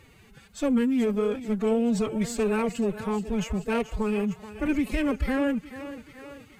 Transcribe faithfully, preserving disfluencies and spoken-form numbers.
So many of the, the goals that we set out to accomplish with that plan, but it became apparent